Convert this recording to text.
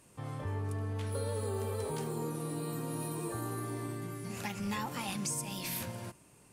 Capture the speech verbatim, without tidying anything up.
But now I am safe.